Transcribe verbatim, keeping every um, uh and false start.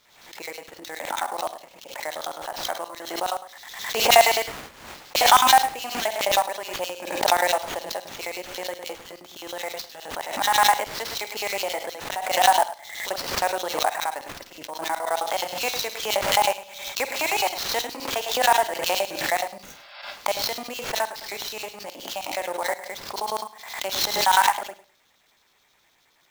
experiences in our world. I think parallels that struggle really well. Because it almost seems like they don't really take mental health symptoms seriously, like they send healers, but it's like, nah, it's just your period, like, suck it up, which is totally what happens to people in our world. And here's your P S A. Your period shouldn't take you out of the game, friends. They shouldn't be so excruciating that you can't go to work or school. They should not, like,